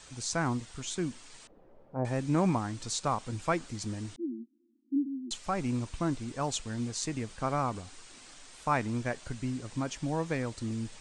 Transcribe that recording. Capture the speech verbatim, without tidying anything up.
the sound of pursuit. I had no mind to stop and fight these men. There was fighting aplenty elsewhere in the city of Carrara, fighting that could be of much more avail to me